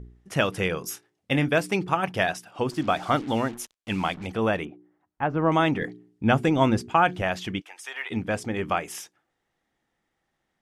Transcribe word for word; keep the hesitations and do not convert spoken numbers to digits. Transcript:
Telltales, an investing podcast hosted by Hunt Lawrence and Mike Nicoletti. As a reminder, nothing on this podcast should be considered investment advice.